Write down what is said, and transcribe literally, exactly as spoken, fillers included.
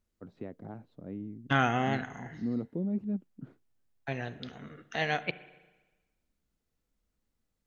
por si acaso, ahí No, no, no. no me los puedo imaginar. Bueno, no, bueno,